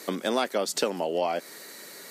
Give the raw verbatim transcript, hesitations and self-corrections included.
Um, and like I was telling my wife,